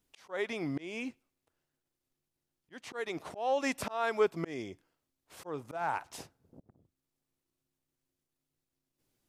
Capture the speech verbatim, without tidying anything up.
trading me, you're trading quality time with me for that.